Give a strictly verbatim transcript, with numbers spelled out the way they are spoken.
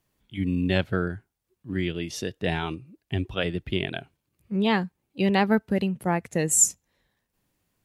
you never really sit down and play the piano. Yeah, you never put in practice